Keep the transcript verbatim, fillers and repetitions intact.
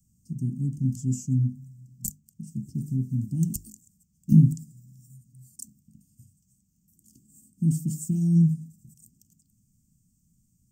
to the open position. If we click open the back, once the film